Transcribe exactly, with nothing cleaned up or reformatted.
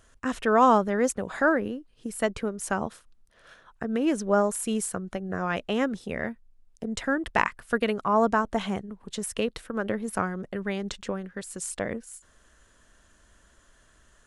After all, there is no hurry, he said to himself. I may as well see something now I am here, and turned back, forgetting all about the hen, which escaped from under his arm and ran to join her sisters.